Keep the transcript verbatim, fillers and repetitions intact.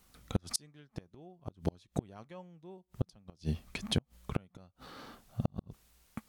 그래서 찍을 때도 아주 멋있고 야경도 마찬가지겠죠. 그러니까 어,